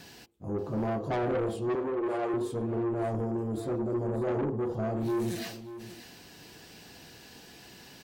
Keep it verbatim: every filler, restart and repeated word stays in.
أو كما قال رسول الله صلى الله عليه وسلم رواه البخاري